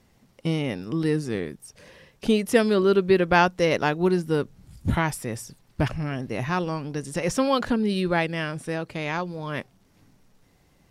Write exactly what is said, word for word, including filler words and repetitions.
and lizards. Can you tell me a little bit about that? Like, what is the process behind that? How long does it take? If someone come to you right now and say, okay, I want